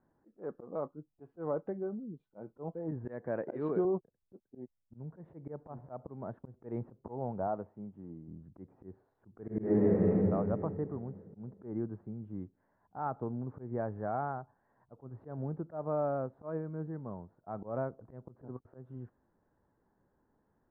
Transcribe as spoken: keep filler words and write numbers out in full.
É, pra- porque você vai pegando isso, cara. Então, Pois é, cara, é isso eu, que eu. eu- nunca cheguei a passar por uma, acho que uma experiência prolongada, assim, de, de ter que ser super independente e tal. Já passei por muitos, muitos períodos, assim, de, ah, todo mundo foi viajar, acontecia muito, tava só eu e meus irmãos. Agora tem acontecido bastante de